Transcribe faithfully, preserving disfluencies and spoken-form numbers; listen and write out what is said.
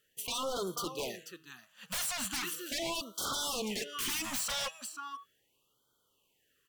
fallen today. today. This is the third time that King Saul